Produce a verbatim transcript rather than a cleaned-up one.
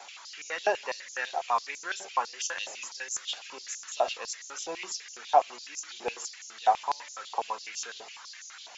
He added that there are various financial assistance schemes such as bursaries to help needy students in their home accommodation.